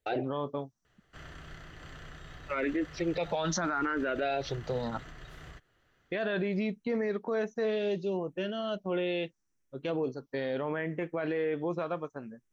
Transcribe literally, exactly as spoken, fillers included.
सुन रहा होता हूँ। अरिजीत सिंह का कौन सा गाना ज्यादा सुनते हैं आप? यार अरिजीत के मेरे को ऐसे जो होते हैं ना थोड़े, क्या बोल सकते हैं, रोमांटिक वाले वो ज्यादा पसंद है।